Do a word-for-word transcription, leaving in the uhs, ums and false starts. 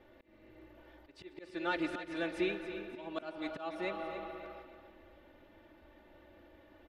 The chief guest tonight, His Excellency Muhammad Azmi Tasim.